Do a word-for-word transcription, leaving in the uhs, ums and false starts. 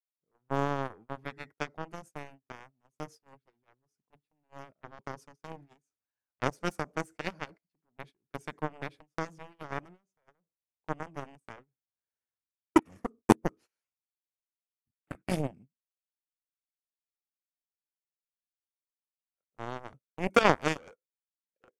Vou, vou ver o que está acontecendo, tá? Nesse assunto aí, já você continua a botar o seu serviço. Mas foi só pensei que é hack, tipo, deixa, pensei como deixa sozinho lá na minha sala, comandando, sabe? Ah, então, é,